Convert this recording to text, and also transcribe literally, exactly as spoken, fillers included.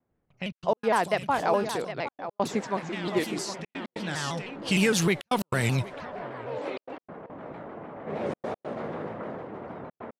Oh yeah, that part I was like, I was six months immediately. Now he is recovering.